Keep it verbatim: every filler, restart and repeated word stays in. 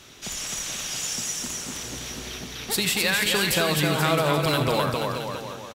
See, she actually tells you how to open a door.